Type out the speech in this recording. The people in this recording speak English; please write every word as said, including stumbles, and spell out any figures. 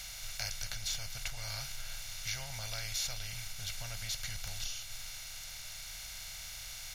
At the Conservatoire, Jean Mallet Sully was one of his pupils.